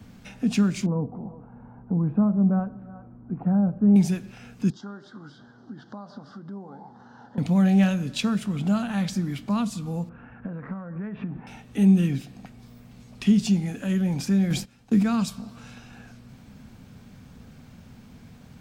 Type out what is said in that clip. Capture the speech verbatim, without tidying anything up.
A church local. And we're talking about the kind of things that the church was responsible for doing. And pointing out that the church was not actually responsible as a congregation in the teaching alien sinners the gospel.